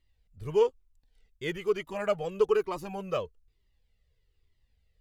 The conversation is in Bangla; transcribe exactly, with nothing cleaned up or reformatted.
ধ্রুব, এদিক ওদিক করাটা বন্ধ করে ক্লাসে মন দাও!